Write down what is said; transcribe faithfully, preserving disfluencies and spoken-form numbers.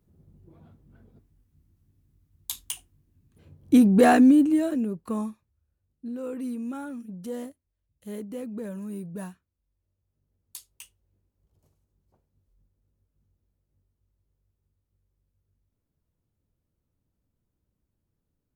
Igba mílíọ̀nù kan lórí márùn-ún jẹ́ ẹ̀ẹ́dẹ́gbẹ̀rún igba.